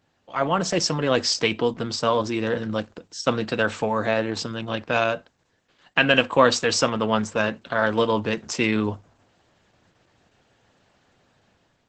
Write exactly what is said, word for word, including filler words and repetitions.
I want to say somebody like stapled themselves either in like something to their forehead or something like that. And then of course there's some of the ones that are a little bit too